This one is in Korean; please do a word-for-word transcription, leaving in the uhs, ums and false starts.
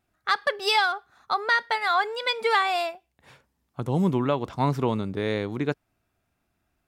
아빠 미워. 엄마 아빠는 언니만 좋아해. 아, 너무 놀라고 당황스러웠는데 우리가